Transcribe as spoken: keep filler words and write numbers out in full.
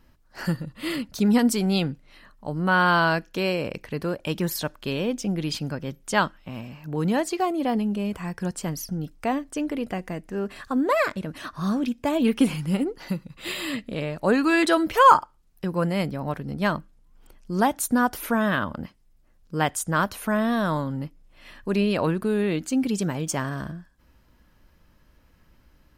김현지님, 엄마께 그래도 애교스럽게 찡그리신 거겠죠? 예, 모녀지간이라는 게 다 그렇지 않습니까? 찡그리다가도 엄마! 이러면 아 우리 딸 이렇게 되는 예, 얼굴 좀 펴! 이거는 영어로는요. Let's not frown. Let's not frown. 우리 얼굴 찡그리지 말자.